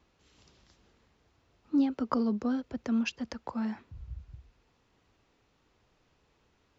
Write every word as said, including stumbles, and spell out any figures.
небо голубое потому что такое